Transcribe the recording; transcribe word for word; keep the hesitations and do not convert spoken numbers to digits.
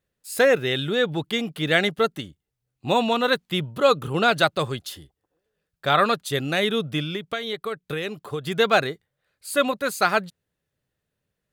ସେ railway booking କିରାଣୀ ପ୍ରତି ମୋ ମନରେ ତୀବ୍ର ଘୃଣା ଜାତ ହୋଇଛି, କାରଣ ଚେନ୍ନାଇରୁ ଦିଲ୍ଲୀ ପାଇଁ ଏକ ଟ୍ରେନ୍ ଖୋଜିଦେବାରେ ସେ ମୋତେ ସାହାଯ୍ୟ